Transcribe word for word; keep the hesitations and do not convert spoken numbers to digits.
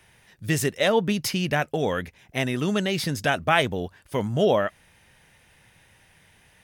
Visit L B T dot org and illuminations dot bible for more.